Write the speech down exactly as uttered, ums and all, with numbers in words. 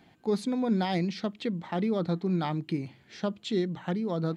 Question number nine, সবচেয়ে ভারী অধাতুর নাম কি? সবচেয়ে ভারী অধাতু